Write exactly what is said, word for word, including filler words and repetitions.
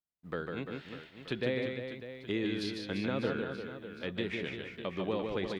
Burton. Today is another edition of the Well Placed